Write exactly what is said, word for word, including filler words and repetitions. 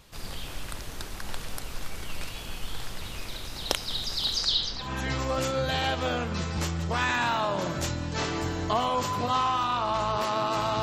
eleven, twelve o'clock.